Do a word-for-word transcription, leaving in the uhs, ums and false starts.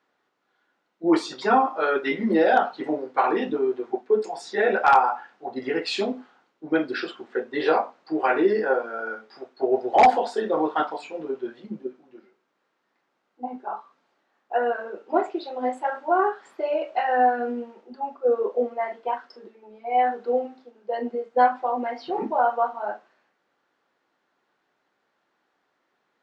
ou aussi bien euh, des lumières qui vont vous parler de, de vos potentiels à, ou des directions, ou même des choses que vous faites déjà pour aller, euh, pour, pour vous renforcer dans votre intention de, de vie ou de, ou de jeu. D'accord. Euh, moi, ce que j'aimerais savoir, c'est, euh, donc, euh, on a des cartes de lumière, donc, qui nous donnent des informations pour avoir... Euh,